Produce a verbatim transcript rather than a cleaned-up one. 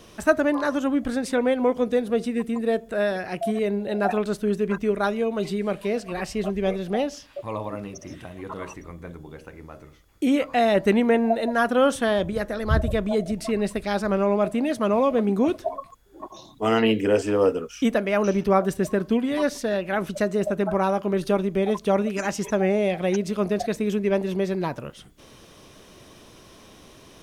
Està també nosaltres avui presencialment molt contents, Magí, de tindre't eh, aquí en, en nosaltres els estudis de vint i u Ràdio. Magí Marquès, gràcies un divendres més. Hola, bona nit, i tant. Jo també estic content de poder estar aquí amb vosaltres. I eh, tenim en, en nosaltres, eh, via telemàtica, via Jitsi, en este cas, a Manolo Martínez. Manolo, benvingut. Bona nit, gràcies a vosaltres. I també hi ha un habitual d'estes tertúlies, eh, gran fitxatge d'esta temporada, com és Jordi Pérez. Jordi, gràcies també, agraïts i contents que estiguis un divendres més en nosaltres.